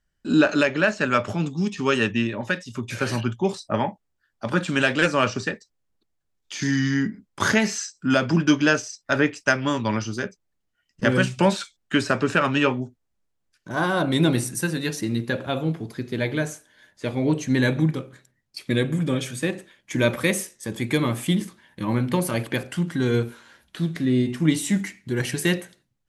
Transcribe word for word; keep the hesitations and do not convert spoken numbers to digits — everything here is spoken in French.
La, la glace, elle va prendre goût, tu vois. Il y a des... En fait, il faut que tu fasses un peu de course avant. Après, tu mets la glace dans la chaussette. Tu presses la boule de glace avec ta main dans la chaussette. Et après, je Ouais. pense que ça peut faire un meilleur goût. Ah, mais non, mais ça, ça veut dire que c'est une étape avant pour traiter la glace. C'est-à-dire qu'en gros, tu mets la boule dans... tu mets la boule dans la chaussette, tu la presses, ça te fait comme un filtre, et en même temps, ça récupère toute le... toutes les... tous les sucs de la chaussette.